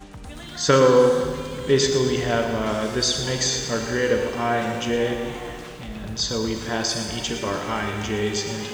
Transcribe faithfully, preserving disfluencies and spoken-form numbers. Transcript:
So basically we have, uh, this makes our grid of I and J, and so we pass in each of our I and J's into